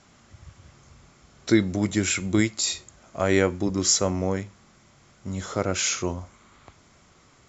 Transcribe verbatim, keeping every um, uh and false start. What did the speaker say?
ты будешь быть а я буду самой нехорошо